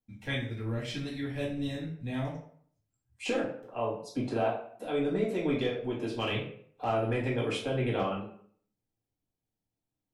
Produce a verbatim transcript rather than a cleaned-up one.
kind of the direction that you're heading in now? Sure, I'll speak to that. I mean, the main thing we get with this money, uh, the main thing that we're spending it on